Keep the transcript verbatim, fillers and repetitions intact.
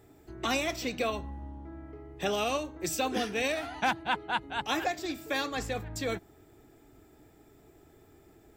I actually go, hello? Is someone there? I've actually found myself to